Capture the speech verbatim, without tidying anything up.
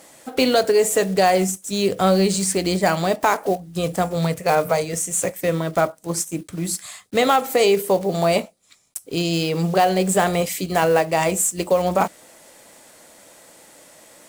Puis l'autre recette guys qui enregistre déjà moins pas qu'on gain temps pour moi travailler, c'est ça qui fait moi pas poster plus. Même m'a fait effort pour moi et m'bral l'examen final là guys, l'école on va